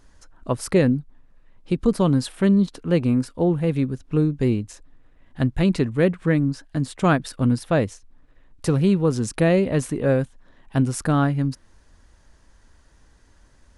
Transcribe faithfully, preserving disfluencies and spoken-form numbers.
of skin, he put on his fringed leggings all heavy with blue beads, and painted red rings and stripes on his face, till he was as gay as the earth and the sky himself.